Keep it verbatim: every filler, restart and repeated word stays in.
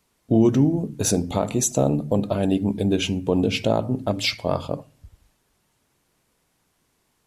Urdu ist in Pakistan und einigen indischen Bundesstaaten Amtssprache.